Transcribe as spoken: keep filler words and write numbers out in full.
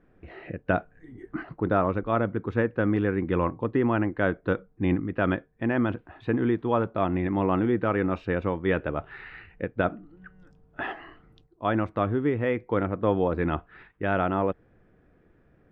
että kun täällä on se kaksi pilkku seitsemän miljardin kilon kotimainen käyttö, niin mitä me enemmän sen yli tuotetaan, niin me ollaan ylitarjonnassa ja se on vietävä. Että ainoastaan hyvin heikkoina satovuosina jäädään alle